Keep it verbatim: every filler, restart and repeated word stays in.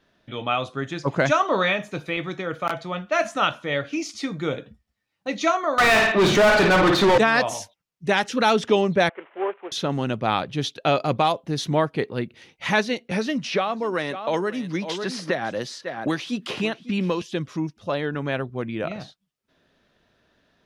Miles Bridges. Okay. John Morant's the favorite there at five to one. That's not fair. He's too good. Like John Morant was drafted number two overall. That's that's what I was going back and forth with someone about, just uh, about this market. Like, hasn't hasn't John Morant John already Morant reached already a status, status where he can't he be most improved player no matter what he does? Yeah.